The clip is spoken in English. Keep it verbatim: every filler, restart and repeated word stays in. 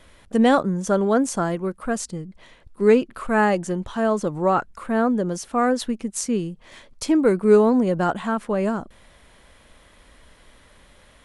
The mountains on one side were crested. Great crags and piles of rock crowned them as far as we could see. Timber grew only about halfway up.